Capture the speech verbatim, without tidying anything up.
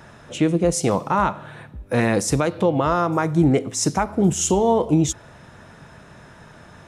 Que é assim, ó, ah, é, você vai tomar magnésio, você tá com sono,